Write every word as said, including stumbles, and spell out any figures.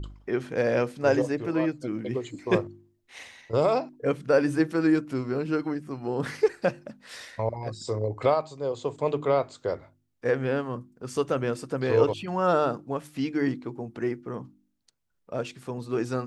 Eu, é, eu finalizei pelo YouTube. Hã? Eu finalizei pelo YouTube, é um jogo muito bom. Nossa, o Kratos, né? Eu sou fã do Kratos, cara. É mesmo? Eu sou também, eu sou também. Eu Sou. tinha uma, uma figure que eu comprei pro, acho que foi uns dois anos